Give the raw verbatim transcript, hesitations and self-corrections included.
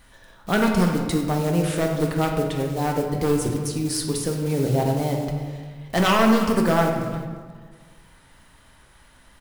Unattended to by any friendly carpenter now that the days of its use were so nearly at an end, and on into the garden.